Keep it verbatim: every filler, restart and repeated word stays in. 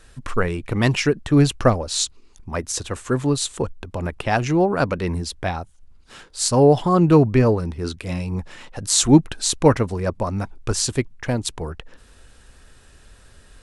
prey commensurate to his prowess might set a frivolous foot upon a casual rabbit in his path, so Hondo Bill and his gang had swooped sportively upon the Pacific transport,